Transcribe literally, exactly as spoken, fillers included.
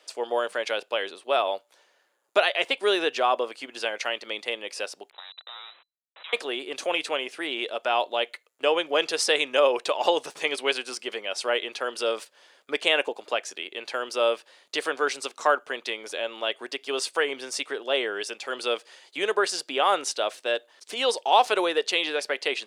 for more enfranchised players as well. But I, I think really the job of a Cuban designer trying to maintain an accessible, frankly, in twenty twenty-three, about like knowing when to say no to all of the things Wizards is giving us, right? In terms of mechanical complexity, in terms of different versions of card printings and like ridiculous frames and secret layers, in terms of universes beyond stuff that feels off in a way that changes expectations.